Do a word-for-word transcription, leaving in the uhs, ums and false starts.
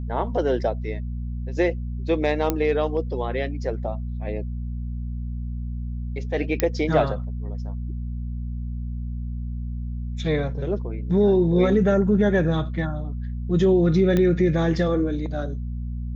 नाम बदल जाते हैं। जैसे जो मैं नाम ले रहा हूँ वो तुम्हारे यहाँ नहीं चलता शायद, इस तरीके का चेंज आ हाँ, जाता है थोड़ा सा। सही बात है। चलो कोई नहीं वो यार, वो कोई वाली नहीं। दाल को क्या कहते हैं आपके यहाँ? वो जो ओजी वाली होती है, दाल चावल वाली दाल।